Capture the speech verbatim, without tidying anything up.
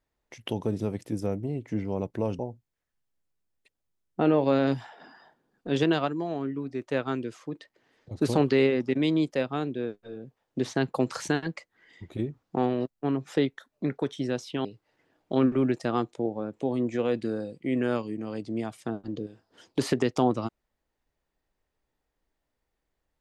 Tu t'organises avec tes amis et tu joues à la plage. Bon, Alors, euh, généralement, on loue des terrains de foot. Ce sont d'accord. des, des mini-terrains de, de cinq contre cinq. Ok. On, on fait une cotisation. On loue le terrain pour, euh, pour une durée de une heure, une heure et demie afin de, de se détendre.